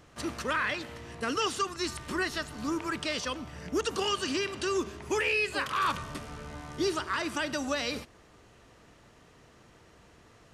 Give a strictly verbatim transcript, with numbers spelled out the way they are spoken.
To cry, the loss of this precious lubrication would cause him to freeze up. If I find a way